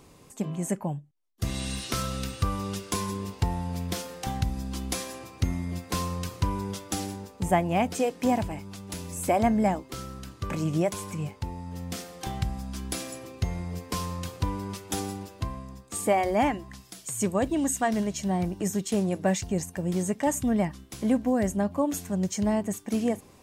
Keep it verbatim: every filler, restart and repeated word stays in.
языком. Занятие первое. Сәлемләү. Приветствие. Сәлем! Сегодня мы с вами начинаем изучение башкирского языка с нуля. Любое знакомство начинается с привет.